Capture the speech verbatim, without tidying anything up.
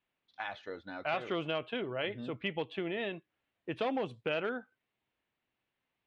Astros now too. Astros now too, right? Mm-hmm. So people tune in. It's almost better